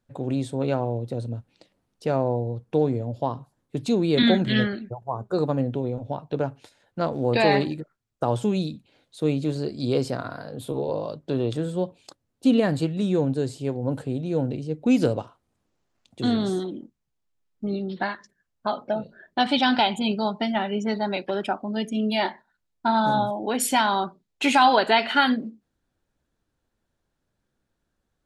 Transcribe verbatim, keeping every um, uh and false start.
鼓励说要叫什么，叫多元化，就就业公平的多元化，各个方面的多元化，对吧？那我作为一个少数裔，所以就是也想说，对对，就是说尽量去利用这些我们可以利用的一些规则吧，就是嗯，明白。好的，那非常感谢你跟我分享这些在美国的找工作经验。呃，嗯。我想至少我在看